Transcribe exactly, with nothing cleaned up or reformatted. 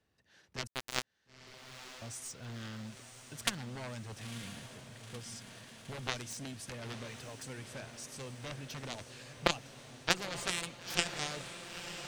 That's and it's kind of more entertaining, I think, because nobody sleeps there, everybody talks very fast. So definitely check it out. But as I was saying, check out